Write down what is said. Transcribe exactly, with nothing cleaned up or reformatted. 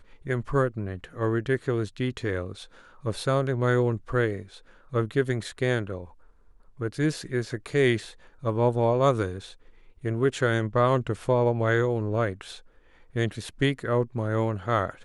impertinent or ridiculous details, of sounding my own praise, of giving scandal. But this is a case, above all others, in which I am bound to follow my own lights, and to speak out my own heart.